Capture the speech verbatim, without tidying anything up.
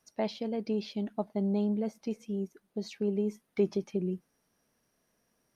Special edition of "The Nameless Disease" was released digitally.